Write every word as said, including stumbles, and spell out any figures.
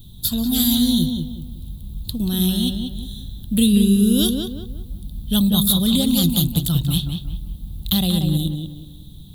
เขาแล้วไงถูกไหมหรือลองบอกเขาว่าเลื่อนงานแต่งไปก่อนไหมอะไรอย่างนี้